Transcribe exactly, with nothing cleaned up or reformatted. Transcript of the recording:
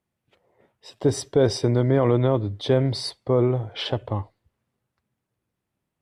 Cette espèce est nommée en l'honneur de James Paul Chapin.